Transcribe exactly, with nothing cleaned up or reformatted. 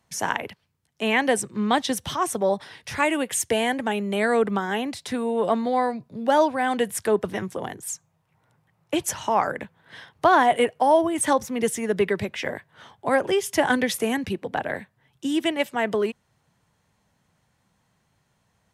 side. And as much as possible, try to expand my narrowed mind to a more well-rounded scope of influence. It's hard, but it always helps me to see the bigger picture, or at least to understand people better, even if my beliefs